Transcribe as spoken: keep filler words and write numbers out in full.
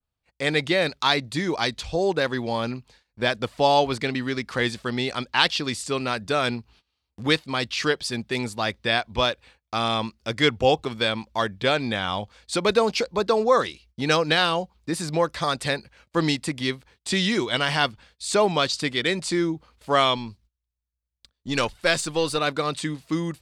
And again, I do. I told everyone that the fall was going to be really crazy for me. I'm actually still not done with my trips and things like that, but um, a good bulk of them are done now. So, but don't, but don't worry. You know, now this is more content for me to give to you, and I have so much to get into, from, you know, festivals that I've gone to, food